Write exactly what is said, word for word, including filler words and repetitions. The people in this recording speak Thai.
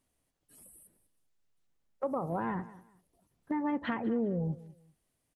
ก็บอกว่านั่งไหว้พระอยู่